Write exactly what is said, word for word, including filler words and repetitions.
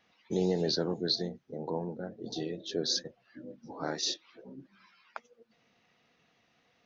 n inyemezabuguzi ni ngombwa igihe cyose uhashye